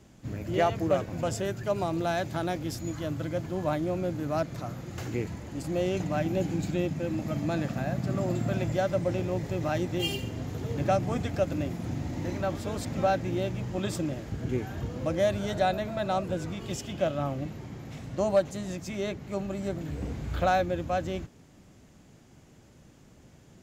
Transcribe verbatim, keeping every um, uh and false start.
क्या पूरा बसेत का मामला है, थाना किसनी के अंतर्गत दो भाइयों में विवाद था जी, जिसमें एक भाई ने दूसरे पे मुकदमा लिखाया। चलो उन पे लिख गया था, बड़े लोग थे, भाई थे, लिखा कोई दिक्कत नहीं। लेकिन अफसोस की बात यह है कि पुलिस ने जी बगैर ये जाने कि मैं नामजदगी किसकी कर रहा हूँ, दो बच्चे जिसकी एक की उम्र ये खड़ा है मेरे पास, एक